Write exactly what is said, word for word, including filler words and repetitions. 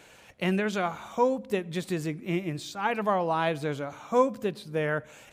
And there's a hope that just is inside of our lives. There's a hope that's there.